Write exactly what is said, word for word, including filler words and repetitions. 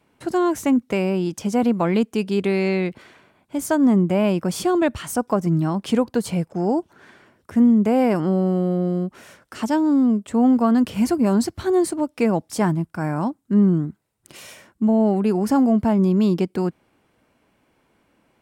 초등학생 때 이 제자리 멀리뛰기를 했었는데 이거 시험을 봤었거든요. 기록도 재고. 근데 어, 가장 좋은 거는 계속 연습하는 수밖에 없지 않을까요? 음, 뭐 우리 오삼공팔 님이 이게 또